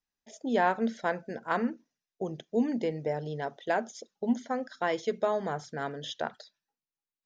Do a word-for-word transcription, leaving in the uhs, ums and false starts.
In den letzten Jahren fanden am und um den Berliner Platz umfangreiche Baumaßnahmen statt.